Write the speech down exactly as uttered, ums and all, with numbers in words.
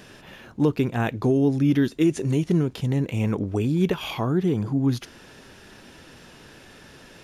Looking at goal leaders, it's Nathan MacKinnon and Wade Harding, who was